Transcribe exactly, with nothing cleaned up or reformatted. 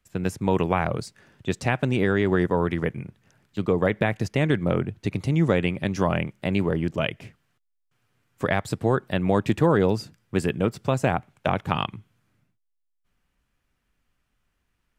than this mode allows, just tap in the area where you've already written. You'll go right back to standard mode to continue writing and drawing anywhere you'd like. For app support and more tutorials, visit notes plus app dot com.